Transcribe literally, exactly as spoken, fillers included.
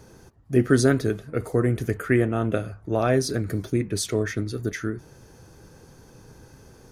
They presented, according to the Kriyananda, lies and complete distortions of the truth.